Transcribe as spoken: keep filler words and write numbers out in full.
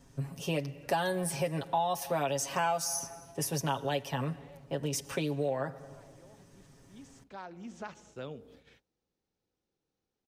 He had guns hidden all throughout his house. This was not like him, at least pre-war. Fiscalização.